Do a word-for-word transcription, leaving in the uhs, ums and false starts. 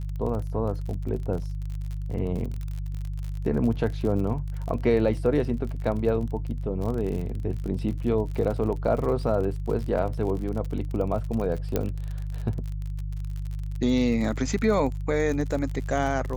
todas, todas completas. Eh, tiene mucha acción, ¿no? Aunque la historia siento que ha cambiado un poquito, ¿no? De, del principio que era solo carros a después ya se volvió una película más como de acción. Sí, al principio fue netamente carros,